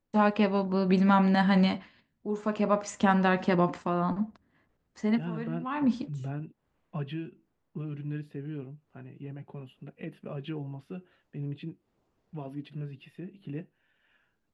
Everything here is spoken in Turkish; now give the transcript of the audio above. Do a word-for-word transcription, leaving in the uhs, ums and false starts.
Cağ kebabı bilmem ne hani Urfa kebap, İskender kebap falan. Senin Yani favorin ben var mı hiç? ben acı ürünleri seviyorum. Hani yemek konusunda et ve acı olması benim için vazgeçilmez ikisi, ikili.